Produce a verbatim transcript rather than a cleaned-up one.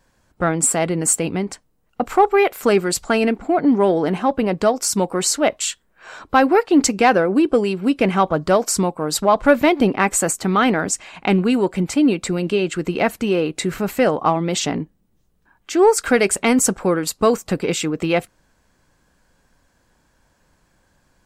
Burns said in a statement. Appropriate flavors play an important role in helping adult smokers switch. By working together, we believe we can help adult smokers while preventing access to minors, and we will continue to engage with the F D A to fulfill our mission. Juul's critics and supporters both took issue with the F D A.